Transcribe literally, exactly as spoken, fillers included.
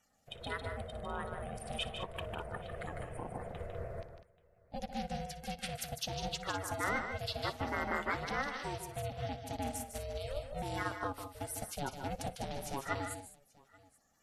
Together, one manifestation of undercover forward. Independent Patriots for Change calls alarm that Yapanama Ranger has been elected as the new mayor of the city of Montevideo.